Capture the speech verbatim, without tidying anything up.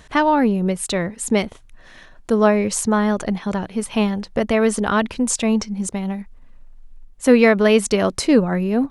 "How are you, Mister Smith?" The lawyer smiled and held out his hand, but there was an odd constraint in his manner. "So you're a Blaisdell too, are you?"